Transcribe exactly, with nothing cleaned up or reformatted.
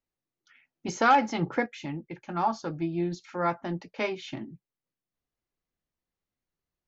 Besides encryption, it can also be used for authentication.